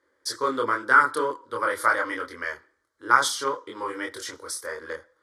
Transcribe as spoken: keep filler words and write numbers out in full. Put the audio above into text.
Secondo mandato dovrai fare a meno di me. Lascio il Movimento cinque Stelle.